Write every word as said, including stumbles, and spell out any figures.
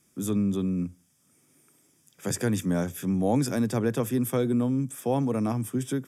so ein, so ein, ich weiß gar nicht mehr, für morgens eine Tablette auf jeden Fall genommen, vorm oder nach dem Frühstück.